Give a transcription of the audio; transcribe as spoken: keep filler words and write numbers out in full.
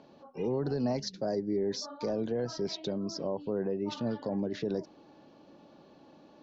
Over the next five years, Caldera Systems offered additional commercial expansion.